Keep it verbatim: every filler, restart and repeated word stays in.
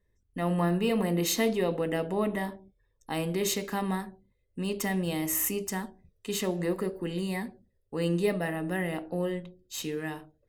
na umwambie mwendeshaji wa bodaboda aendeshe kama mita mia sita, kisha ugeuke kulia, uingie barabara ya Old Chira.